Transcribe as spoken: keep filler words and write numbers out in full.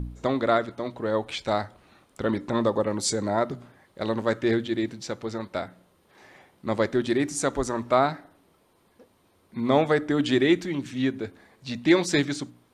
tão grave, tão cruel que está tramitando agora no Senado, ela não vai ter o direito de se aposentar. Não vai ter o direito de se aposentar, não vai ter o direito em vida de ter um serviço